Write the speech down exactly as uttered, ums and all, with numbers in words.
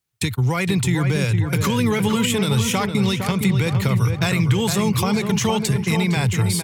Tick right into your bed. A cooling revolution and a shockingly comfy bed cover, adding dual zone climate control to any mattress.